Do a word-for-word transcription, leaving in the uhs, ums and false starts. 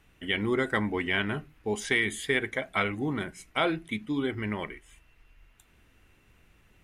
La llanura camboyana posee cerca algunas altitudes menores.